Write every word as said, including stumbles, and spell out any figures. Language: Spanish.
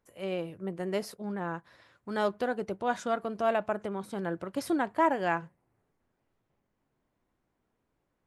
eh, ¿me entendés? Una, una doctora que te pueda ayudar con toda la parte emocional, porque es una carga.